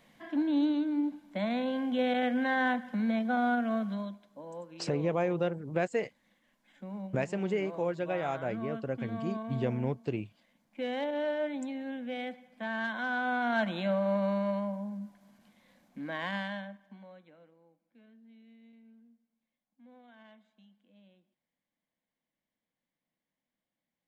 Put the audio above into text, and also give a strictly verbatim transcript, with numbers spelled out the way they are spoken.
सही है भाई उधर। वैसे वैसे मुझे एक और जगह याद आई है उत्तराखंड की, यमुनोत्री।